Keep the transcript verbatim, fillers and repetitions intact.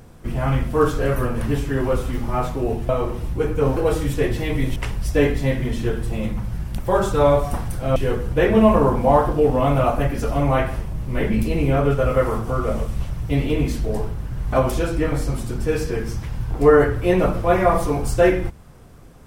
County, first ever in the history of Westview High School uh, with the Westview State Championship, State Championship team. First off, uh, they went on a remarkable run that I think is unlike maybe any other that I've ever heard of in any sport. I was just given some statistics where in the playoffs, state